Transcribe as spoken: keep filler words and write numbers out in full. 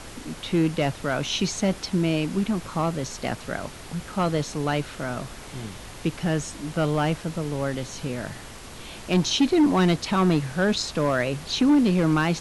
to death row, she said to me, we don't call this death row. We call this life row mm. because the life of the Lord is here. And she didn't want to tell me her story. She wanted to hear my